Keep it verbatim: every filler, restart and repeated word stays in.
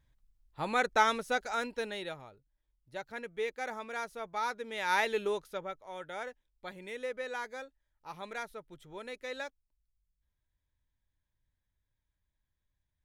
हमर तामसक अन्त नहि रहल जखन बेकर हमरासँ बादमे आयल लोकसभक ऑर्डर पहिने लेबय लागल आ हमरासँ पुछबो नहि कयलक।